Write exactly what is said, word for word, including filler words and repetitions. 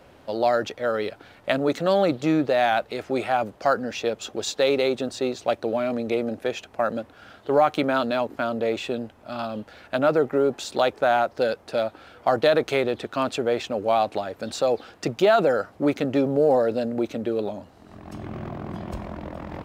a large area. And we can only do that if we have partnerships with state agencies like the Wyoming Game and Fish Department, the Rocky Mountain Elk Foundation, um, and other groups like that that uh, are dedicated to conservation of wildlife. And so together we can do more than we can do alone.